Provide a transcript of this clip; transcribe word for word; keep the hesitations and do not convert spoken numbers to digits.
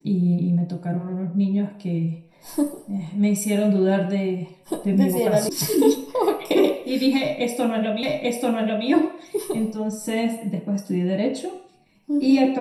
y, y me tocaron unos niños que eh, me hicieron dudar de, de mi Decía la vocación. Ok. Y dije, esto no es lo mío, esto no es lo mío. Entonces, después estudié Derecho y Ujú.